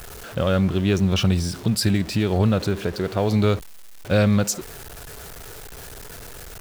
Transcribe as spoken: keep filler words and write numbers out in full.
In eurem Revier sind wahrscheinlich unzählige Tiere, Hunderte, vielleicht sogar Tausende. Ähm, jetzt